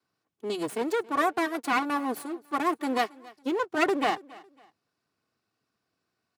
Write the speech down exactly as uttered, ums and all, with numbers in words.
நீங்க செஞ்ச புரோட்டாவும் சால்னாவும் சூப்பரா இருக்குங்க. இன்னும் போடுங்க.